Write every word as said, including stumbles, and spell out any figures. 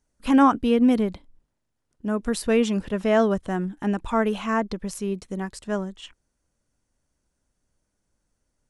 cannot be admitted." No persuasion could avail with them, and the party had to proceed to the next village.